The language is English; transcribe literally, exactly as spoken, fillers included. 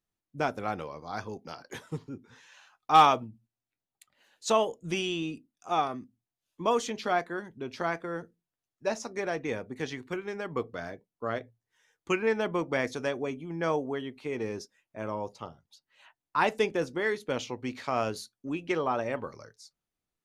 Not that I know of. I hope not. um, so the um, motion tracker, the tracker, that's a good idea because you can put it in their book bag, right? Put it in their book bag so that way you know where your kid is at all times. I think that's very special because we get a lot of Amber Alerts.